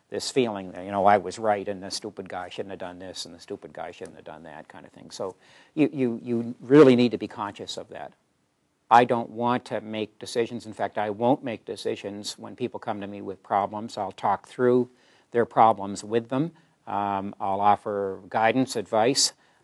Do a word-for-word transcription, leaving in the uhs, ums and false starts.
this feeling that, you know, I was right and the stupid guy shouldn't have done this and the stupid guy shouldn't have done that kind of thing. So you, you, you really need to be conscious of that. I don't want to make decisions. In fact, I won't make decisions when people come to me with problems. I'll talk through their problems with them. Um, I'll offer guidance, advice,